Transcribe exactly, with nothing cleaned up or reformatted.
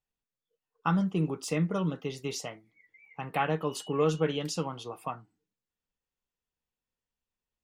Ha mantingut sempre el mateix disseny, encara que els colors varien segons la font.